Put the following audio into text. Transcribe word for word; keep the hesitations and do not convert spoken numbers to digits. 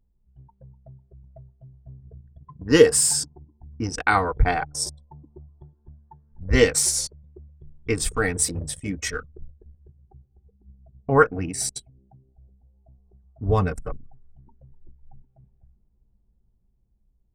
This is our past. This is Francine's future. Or at least, one of them.